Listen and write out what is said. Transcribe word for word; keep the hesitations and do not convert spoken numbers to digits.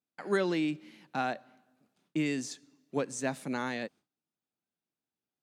That really uh, is what Zephaniah